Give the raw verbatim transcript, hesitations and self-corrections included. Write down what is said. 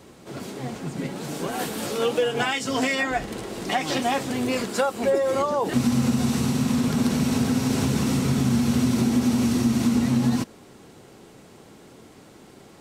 A little bit of nasal hair action happening near the top there and all.